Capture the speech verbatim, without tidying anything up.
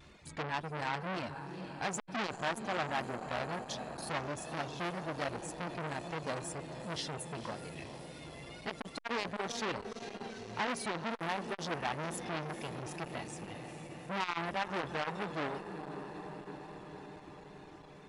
Srpske narodne armije, a zatim je postala radiopevač, solista hiljadu devetsto pedeset šeste. godine. Repertoar je bio širok, ali su je bili najbliže vranjanske i makedonske pesme. Na Radio Beogradu